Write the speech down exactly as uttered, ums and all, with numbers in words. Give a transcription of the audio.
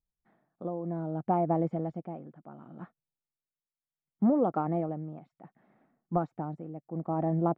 Lounaalla, päivällisellä sekä iltapalalla. Mullakaan ei ole miestä, vastaan sille, kun kaadan